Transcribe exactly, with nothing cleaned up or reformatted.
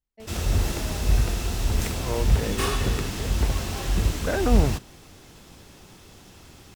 Ok. Bueno.